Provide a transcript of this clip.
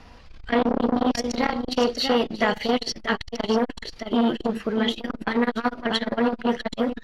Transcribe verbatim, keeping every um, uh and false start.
El ministre txec d'Afers Exteriors i Informació va negar qualsevol implicació